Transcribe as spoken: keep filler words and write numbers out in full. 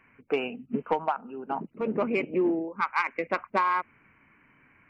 สิเป็นมีความหวังอยู่เนาะเพิ่นก็เฮ็ดอยู่หากอาจจะซักซ่า